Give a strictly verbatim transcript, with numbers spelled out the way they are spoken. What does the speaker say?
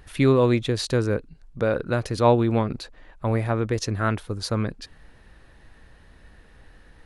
Fuel only just does it, but that is all we want, and we have a bit in hand for the summit.